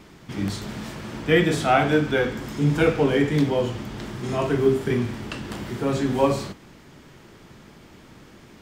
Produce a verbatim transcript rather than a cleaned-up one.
They decided that interpolating was not a good thing because it was